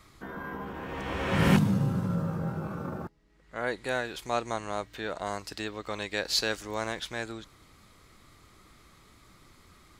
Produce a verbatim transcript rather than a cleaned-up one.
Alright guys, it's Madman Rab here, and today we're going to get several N X medals.